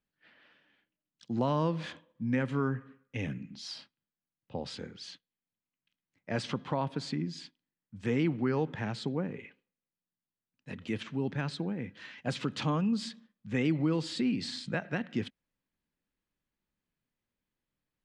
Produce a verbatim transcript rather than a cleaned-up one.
Love never ends, Paul says. As for prophecies, they will pass away. That gift will pass away. As for tongues, they will cease. That, that gift